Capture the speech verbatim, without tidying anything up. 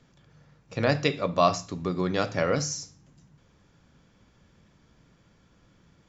Can I take a bus to Begonia Terrace?